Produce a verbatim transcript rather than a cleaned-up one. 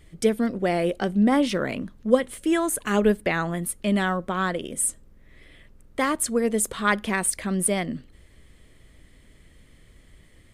different way of measuring what feels out of balance in our bodies. That's where this podcast comes in.